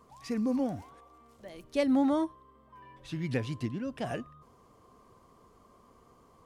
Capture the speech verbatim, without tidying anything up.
C'est le moment. Bah, quel moment ? Celui de la J T du local.